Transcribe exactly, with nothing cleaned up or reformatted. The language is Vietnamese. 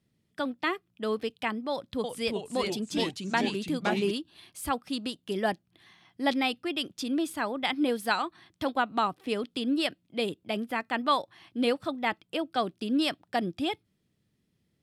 Công tác đối với cán bộ thuộc diện Bộ, Bộ Chính trị, Bộ Chính trị Ban Bí thư Quản lý sau khi bị kỷ luật. Lần này quy định chín mươi sáu đã nêu rõ thông qua bỏ phiếu tín nhiệm để đánh giá cán bộ nếu không đạt yêu cầu tín nhiệm cần thiết.